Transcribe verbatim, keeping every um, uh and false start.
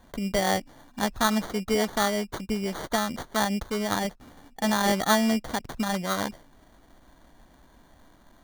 and uh, I promised to dear Father to be your staunch friend through life, and I have only kept my word.